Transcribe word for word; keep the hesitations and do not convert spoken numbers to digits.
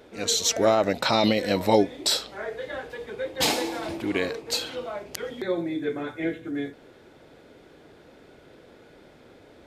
And subscribe and comment and vote. Do that. Tell me that my instrument